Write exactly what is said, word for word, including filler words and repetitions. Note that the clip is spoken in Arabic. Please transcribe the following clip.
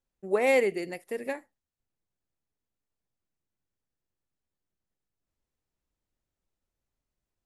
وارد انك ترجع.